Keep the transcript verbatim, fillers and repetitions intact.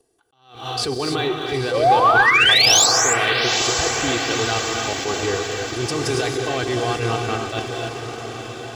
Um, so one of my things that I would love to podcast for like is a pet peeve that we're not being called for here. When someone says like, oh, I do on and on and on.